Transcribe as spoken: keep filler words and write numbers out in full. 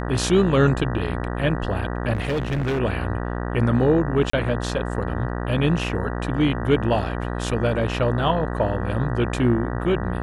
They soon learned to dig and plant and hedge in their land in the mode which I had set for them, and in short to lead good lives, so that I shall now call them the two good men.